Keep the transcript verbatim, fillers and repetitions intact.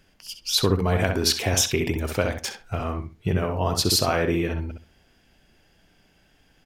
sort of might have this cascading effect, um, you know, on society. And